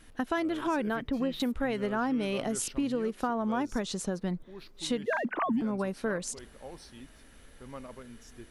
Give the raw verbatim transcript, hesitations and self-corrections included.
I find it hard not to wish and pray that I may as speedily follow my precious husband, should him away first.